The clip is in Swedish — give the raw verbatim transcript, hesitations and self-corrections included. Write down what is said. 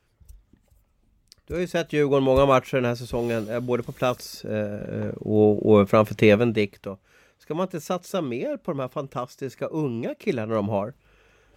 Du har ju sett Djurgården många matcher den här säsongen, både på plats eh, och, och framför tvn, Dick då. Ska man inte satsa mer på de här fantastiska unga killarna de har?